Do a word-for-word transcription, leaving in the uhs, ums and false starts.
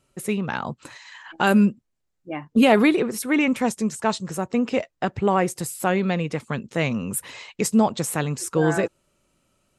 this email. Um, yeah, yeah, really, it was a really interesting discussion because I think it applies to so many different things. It's not just selling to schools. Yeah. It's